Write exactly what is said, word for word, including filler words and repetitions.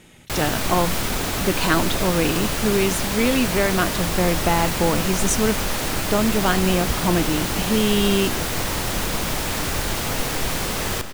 of the Count Henri, who is really very much a very bad boy. He's the sort of Don Giovanni of comedy. He